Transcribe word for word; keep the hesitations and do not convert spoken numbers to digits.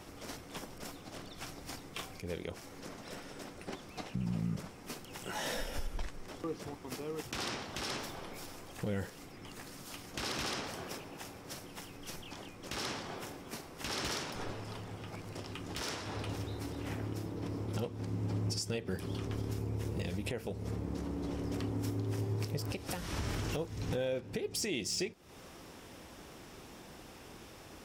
Okay, there we go. Where? Oh, it's a sniper. Yeah, be careful. Just kick that. Oh, uh, Pipsy, sick.